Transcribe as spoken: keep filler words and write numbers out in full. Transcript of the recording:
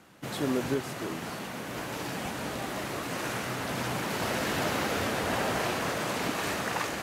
In the distance.